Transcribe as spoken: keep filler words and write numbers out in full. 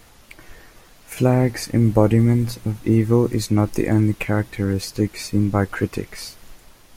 Flagg's embodiment of evil is not the only characteristic seen by critics.